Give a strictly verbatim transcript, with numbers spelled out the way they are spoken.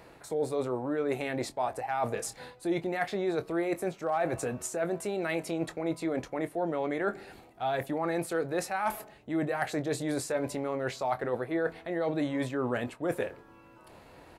axles, those are a really handy spot to have this. So you can actually use a three eighths inch drive. It's a seventeen, nineteen, twenty-two, and twenty-four millimeter. Uh, if you want to insert this half, you would actually just use a seventeen millimeter socket over here, and you're able to use your wrench with it.